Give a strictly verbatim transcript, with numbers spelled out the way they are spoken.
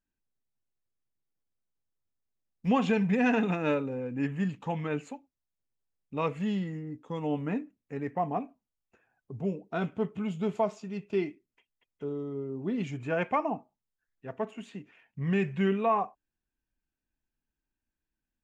Moi, j'aime bien la- la- les villes comme elles sont. La vie que l'on mène, elle est pas mal. Bon, un peu plus de facilité, euh, oui, je dirais pas non. Il n'y a pas de souci. Mais de là